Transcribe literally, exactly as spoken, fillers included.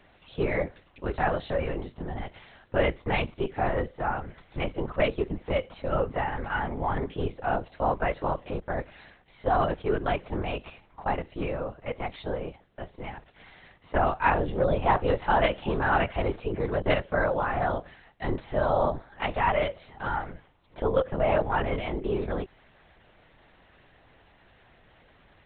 here, which I will show you in just a minute. But it's nice because um, it's nice and quick. You can fit two of them on one piece of twelve by twelve paper. So if you would like to make quite a few, it's actually a snap. So I was really happy with how that came out. I kind of tinkered with it for a while until I got it um, to look the way I wanted and be really